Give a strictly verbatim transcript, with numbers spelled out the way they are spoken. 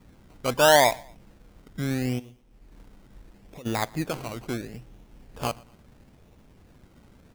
แล้วก็มีผลลัพธ์ที่จะหายสูงครับ